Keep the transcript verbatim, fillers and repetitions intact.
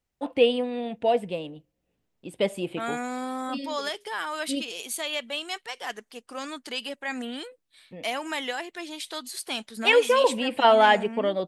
tem um pós-game específico. Ah, pô, E, legal. Eu acho que e isso aí é bem minha pegada, porque Chrono Trigger pra mim é o melhor R P G de todos os tempos. Não eu já existe pra ouvi mim falar de nenhum. Chrono